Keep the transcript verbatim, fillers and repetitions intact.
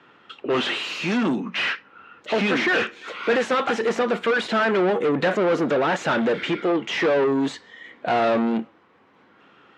was huge. Oh, huge. For sure. But it's not the, it's not the first time, it, won't, it definitely wasn't the last time that people chose um,